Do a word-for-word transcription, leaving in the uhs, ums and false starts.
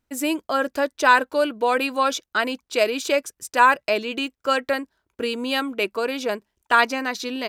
Amazing earth charcoal body wash आनी CherishX star LED curtain premium decoration ताजें नाशिल्ले.